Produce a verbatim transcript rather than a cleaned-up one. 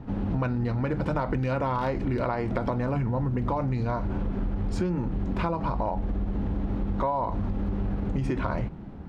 มันยังไม่ได้พัฒนาเป็นเนื้อร้ายหรืออะไรแต่ตอนนี้เราเห็นว่ามันเป็นก้อนเนื้อซึ่งถ้าเราผ่าออกก็มีสิทธิ์หาย